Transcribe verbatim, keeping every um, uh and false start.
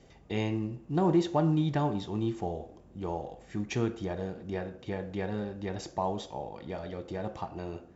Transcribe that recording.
and nowadays one knee down is only for your future the other the other the other the other the other spouse or ya your the other partner